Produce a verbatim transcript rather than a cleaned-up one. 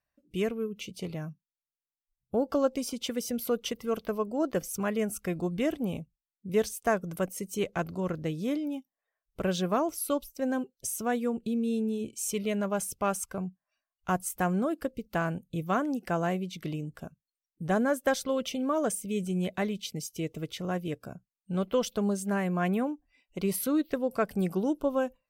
Первые учителя. Около тысяча восемьсот четвёртого года в Смоленской губернии, в верстах двадцати от города Ельни, проживал в собственном своем имении, селе Новоспасском, отставной капитан Иван Николаевич Глинка. До нас дошло очень мало сведений о личности этого человека, но то, что мы знаем о нем, рисует его как неглупого